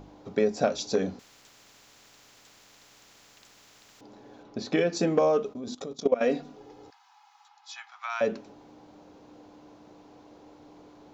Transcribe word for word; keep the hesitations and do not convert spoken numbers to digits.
will be attached to. The skirting board was cut away to provide